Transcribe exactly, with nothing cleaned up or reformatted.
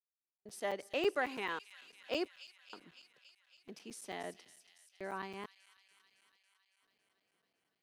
and said, Abraham, Abraham. And he said, here I am.